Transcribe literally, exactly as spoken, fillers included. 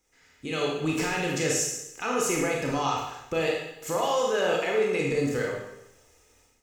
you know, we kind of just, I don't want to say write them off, but for all the everything they've been through,